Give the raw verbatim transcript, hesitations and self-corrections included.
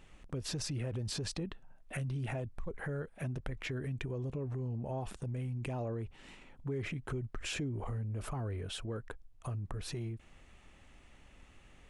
But Sissy had insisted, and he had put her and the picture into a little room off the main gallery where she could pursue her nefarious work unperceived.